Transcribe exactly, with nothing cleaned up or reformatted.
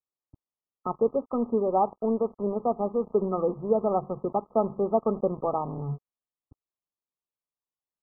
Aquest és considerat un dels primers assajos d'etnologia de la societat francesa contemporània.